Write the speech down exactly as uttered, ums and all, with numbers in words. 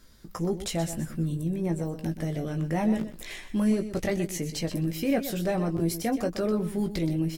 Клуб частных мнений. Меня зовут Наталья Лангамер. Мы по традиции в вечернем эфире обсуждаем одну из тем, которую в утреннем эфире